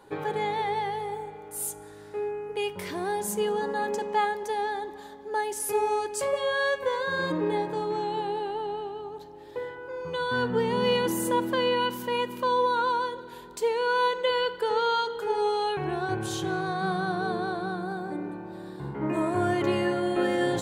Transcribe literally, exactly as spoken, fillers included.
But it's because you will not abandon my soul to the netherworld, nor will you suffer your faithful one to undergo corruption. Lord, you will